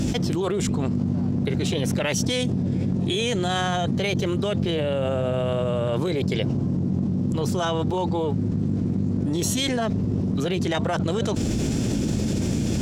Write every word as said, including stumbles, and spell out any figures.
Тяжелую ручку переключения скоростей. И на третьем допе вылетели. Но, слава богу, не сильно. Зрители обратно вытолкнули.